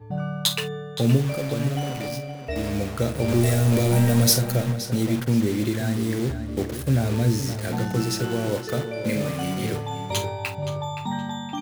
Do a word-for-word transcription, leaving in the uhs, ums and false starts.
Omugga gwa Namagezi omugga oguyamba bannamasaka n'ebitundu ebiriraanyeewo okufuna amazzi agakozesebwa awaka ne mu nnimiro.